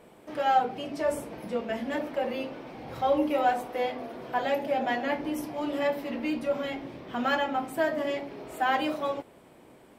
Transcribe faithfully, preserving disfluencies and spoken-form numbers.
teachers जो मेहनत कर रही कौम के वास्ते, हालांकि माइनॉरिटी स्कूल है फिर भी जो है हमारा मकसद है सारी कौम